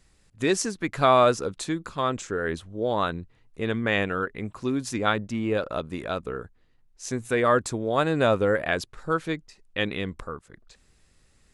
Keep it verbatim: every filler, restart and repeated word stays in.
This is because of two contraries. One, in a manner, includes the idea of the other, since they are to one another as perfect and imperfect.